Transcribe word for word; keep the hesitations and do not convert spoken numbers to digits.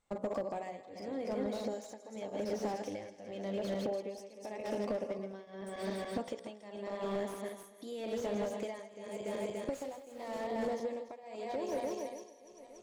un poco para ellos, ¿no? Digamos, toda esta comida procesada que le dan también a los pollos para que engorden más o que tengan más pieles, sean más grandes, pues al final no es bueno para ellos, ¿verdad?